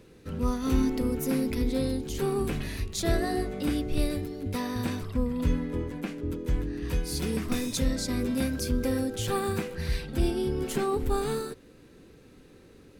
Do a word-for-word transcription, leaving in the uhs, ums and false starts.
我独自看日出，这一片大湖，喜欢这扇年轻的窗，映出我。